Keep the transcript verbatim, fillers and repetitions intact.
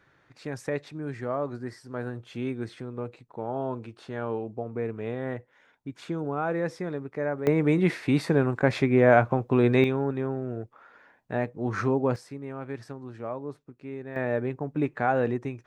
Tinha sete mil jogos desses mais antigos, tinha o Donkey Kong, tinha o Bomberman e tinha o Mario, e assim, eu lembro que era bem, bem difícil, né? Nunca cheguei a concluir nenhum, nenhum, é, o jogo assim, nenhuma versão dos jogos, porque, né, é bem complicado ali, tem que